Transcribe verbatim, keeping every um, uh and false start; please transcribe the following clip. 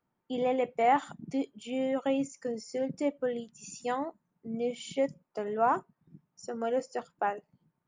Il est le père du jurisconsulte et politicien neuchâtelois Samuel Osterphal.